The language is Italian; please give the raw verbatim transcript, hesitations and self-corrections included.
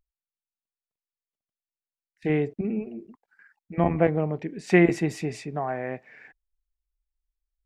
Sì, mm, non vengono motivati. Sì, sì, sì, sì, no, è...